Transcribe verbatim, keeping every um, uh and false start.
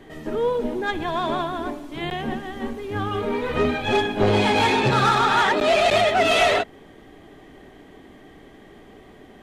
Трудная семья.